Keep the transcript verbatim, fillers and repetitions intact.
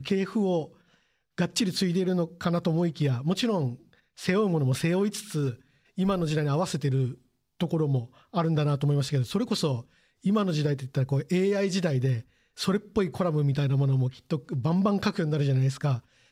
系譜をがっちり継いでいるのかなと思いきや、もちろん背負うものも背負いつつ今の時代に合わせてるところもあるんだなと思いましたけど、それこそ今の時代って言ったらこう エーアイ 時代でそれっぽいコラムみたいなものもきっとバンバン書くようになるじゃないですか。